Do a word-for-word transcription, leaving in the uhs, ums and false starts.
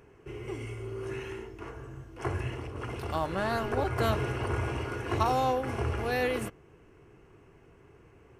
Oh man, what the? How? Where is?